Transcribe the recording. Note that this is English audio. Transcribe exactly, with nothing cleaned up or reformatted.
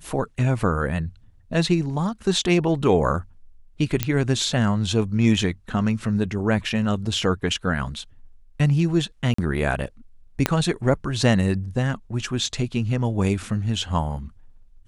forever, and as he locked the stable door, he could hear the sounds of music coming from the direction of the circus grounds, and he was angry at it, because it represented that which was taking him away from his home.